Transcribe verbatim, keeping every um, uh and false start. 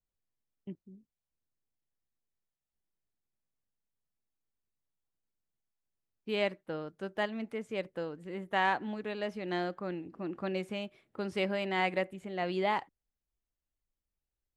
Ujú. Cierto, totalmente cierto. Está muy relacionado con, con, con ese consejo de nada gratis en la vida.